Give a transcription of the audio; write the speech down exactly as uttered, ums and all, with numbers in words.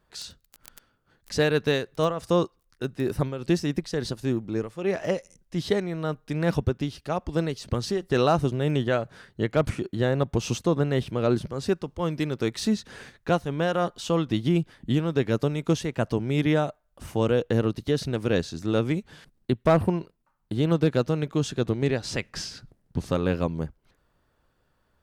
Ξέρετε, τώρα αυτό θα με ρωτήσετε γιατί ξέρεις αυτή την πληροφορία. Ε, τυχαίνει να την έχω πετύχει κάπου, δεν έχει σημασία και λάθος να είναι για, για, κάποιο, για ένα ποσοστό, δεν έχει μεγάλη σημασία. Το point είναι το εξής: κάθε μέρα σε όλη τη γη γίνονται εκατόν είκοσι εκατομμύρια φορέ, ερωτικές συνευρέσεις. Δηλαδή υπάρχουν, γίνονται εκατόν είκοσι εκατομμύρια σεξ που θα λέγαμε.